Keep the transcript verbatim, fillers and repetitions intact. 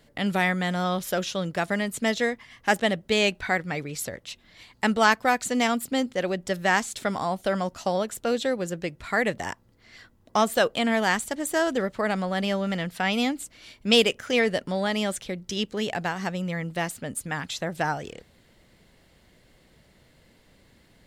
environmental, social, and governance measure has been a big part of my research. And BlackRock's announcement that it would divest from all thermal coal exposure was a big part of that. Also, in our last episode, the report on Millennial Women in Finance made it clear that millennials care deeply about having their investments match their value.